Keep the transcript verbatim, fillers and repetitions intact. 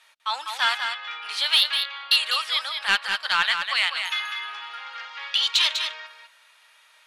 అవును సార్, నిజమే. ఈ రోజు నేను ప్రార్థనకు రాలేకపోయాను. టీచర్